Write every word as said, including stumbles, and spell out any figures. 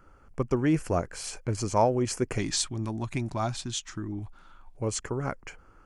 But the reflex, as is always the case when the looking glass is true, was correct.